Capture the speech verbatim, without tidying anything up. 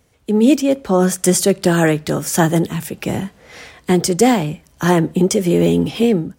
immediate past District Director of Southern Africa, and today I am interviewing him